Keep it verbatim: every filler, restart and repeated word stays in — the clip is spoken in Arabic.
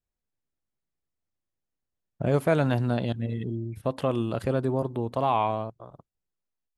ايوه فعلا، احنا يعني الفترة الأخيرة دي برضو طلع